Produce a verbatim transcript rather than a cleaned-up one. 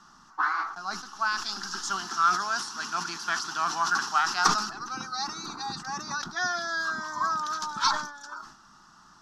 I like the quacking because it's so incongruous. Like, nobody expects the dog walker to quack at them. Everybody ready? You guys ready? Okay.